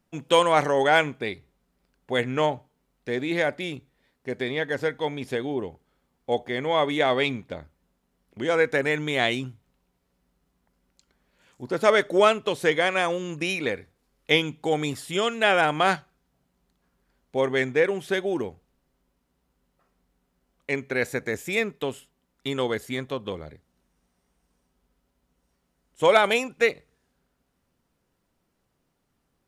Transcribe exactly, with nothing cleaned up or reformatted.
un tono arrogante. Pues no, te dije a ti que tenía que ser con mi seguro o que no había venta. Voy a detenerme ahí. ¿Usted sabe cuánto se gana un dealer en comisión nada más por vender un seguro? Entre setecientos y novecientos dólares. Solamente